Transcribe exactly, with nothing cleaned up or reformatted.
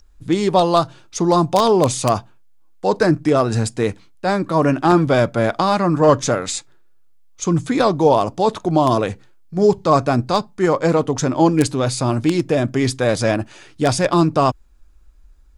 viivalla, sulla on pallossa potentiaalisesti tämän kauden M V P Aaron Rodgers, sun field goal, potkumaali, muuttaa tämän tappioerotuksen onnistuessaan viiteen pisteeseen, ja se antaa